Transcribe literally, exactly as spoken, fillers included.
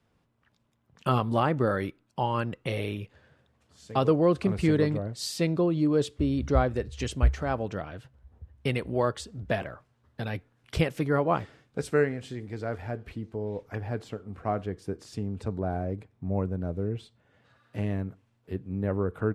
um, library on a single, Otherworld Computing single, single U S B drive that's just my travel drive, and it works better. And I can't figure out why. That's very interesting because I've had people, I've had certain projects that seem to lag more than others, and it never occurred